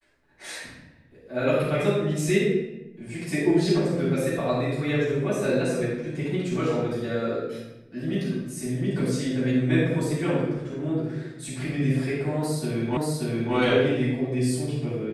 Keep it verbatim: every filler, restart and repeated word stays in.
Alors que par exemple, mixer, vu que tu es obligé par exemple de passer par un nettoyage de voix, ça, là ça va être plus technique, tu vois, genre en mode il y a limite, c'est limite comme si tu avais une même procédure un peu pour tout le monde, supprimer des fréquences, euh, euh, Ouais, nettoyer des, des sons qui peuvent